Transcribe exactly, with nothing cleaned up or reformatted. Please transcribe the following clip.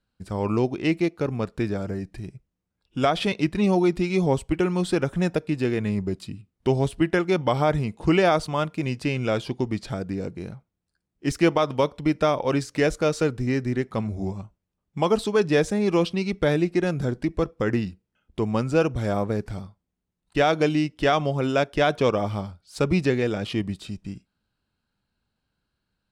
था और लोग एक एक कर मरते जा रहे थे। लाशें इतनी हो गई थी कि हॉस्पिटल में उसे रखने तक की जगह नहीं बची, तो हॉस्पिटल के बाहर ही खुले आसमान के नीचे इन लाशों को बिछा दिया गया। इसके बाद वक्त बीता और इस गैस का असर धीरे धीरे कम हुआ, मगर सुबह जैसे ही रोशनी की पहली किरण धरती पर पड़ी तो मंजर भयावह था। क्या गली, क्या मोहल्ला, क्या चौराहा, सभी जगह लाशें बिछी थी।